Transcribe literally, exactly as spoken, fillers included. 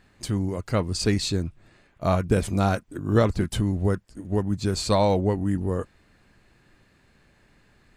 to a conversation uh, that's not relative to what what we just saw or what we were